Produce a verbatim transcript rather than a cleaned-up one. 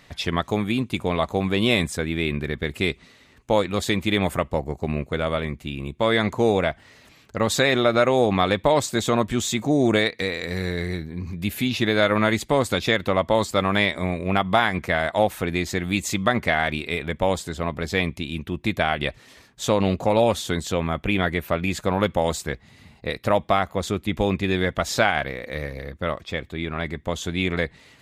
ma convinti con la convenienza di vendere, perché poi lo sentiremo fra poco comunque da Valentini. Poi ancora Rosella da Roma, le poste sono più sicure? Eh, difficile dare una risposta. Certo, la posta non è una banca, offre dei servizi bancari e le poste sono presenti in tutta Italia, sono un colosso, insomma, prima che falliscono le poste eh, troppa acqua sotto i ponti deve passare, eh, però certo io non è che posso dirle